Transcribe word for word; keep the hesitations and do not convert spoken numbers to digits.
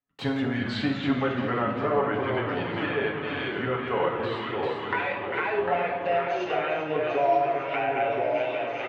Since you see too much of it on television, if you did, your thoughts. I, I like that style of drawing.